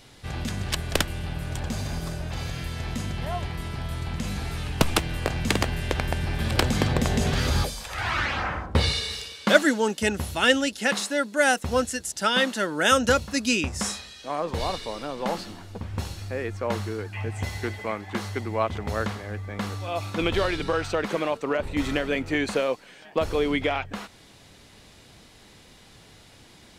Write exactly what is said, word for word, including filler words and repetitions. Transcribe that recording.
Everyone can finally catch their breath once it's time to round up the geese. Oh, that was a lot of fun. That was awesome. Hey, it's all good. It's good fun. Just good to watch them work and everything. Well, the majority of the birds started coming off the refuge and everything too, so luckily we got